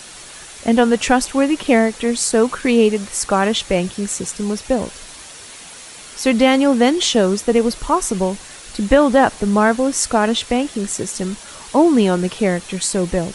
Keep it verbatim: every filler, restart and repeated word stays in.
and on the trustworthy character so created the Scottish banking system was built. Sir Daniel then shows that it was possible to build up the marvelous Scottish banking system only on the character so built.